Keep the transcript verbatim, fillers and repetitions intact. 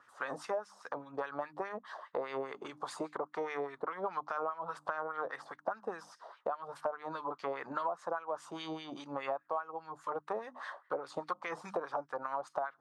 influencias mundialmente, eh, y pues sí, creo que creo que como tal vamos a estar expectantes, vamos a estar viendo, porque no va a ser algo así inmediato, algo muy fuerte, pero siento que es interesante, ¿no? Estar